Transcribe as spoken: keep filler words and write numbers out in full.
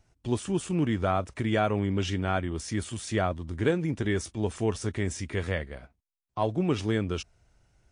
Pela sua sonoridade criaram um imaginário a si associado de grande interesse pela força que em si carrega. Algumas lendas